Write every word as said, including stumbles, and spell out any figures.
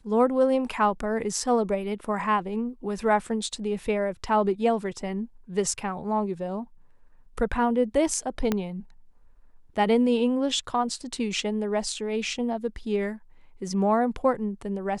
Lord William Cowper is celebrated for having, with reference to the affair of Talbot Yelverton, Viscount Longueville, propounded this opinion, that in the English Constitution the restoration of a peer is more important than the